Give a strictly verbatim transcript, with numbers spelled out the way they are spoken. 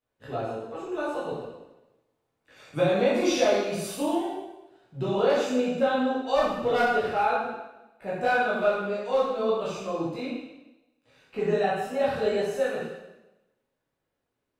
איך לעשות? פשוט לעשות אותו. והאמת היא שהיישום דורש מאיתנו עוד פרט אחד, קטן אבל מאוד מאוד משמעותי, כדי להצליח ליישם את